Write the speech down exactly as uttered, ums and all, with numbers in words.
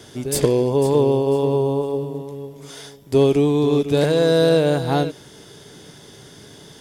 تو درود هم